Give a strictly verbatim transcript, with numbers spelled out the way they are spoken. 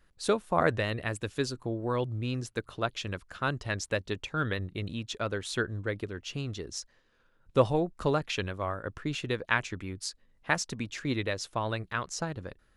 So far, then, as the physical world means the collection of contents that determine in each other certain regular changes, the whole collection of our appreciative attributes has to be treated as falling outside of it.